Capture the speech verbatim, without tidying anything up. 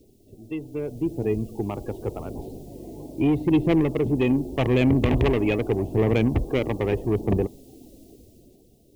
Des de diferents comarques catalans. I si li sembla, president, parlem doncs de la diada que avui celebrem, que repeteixo és també la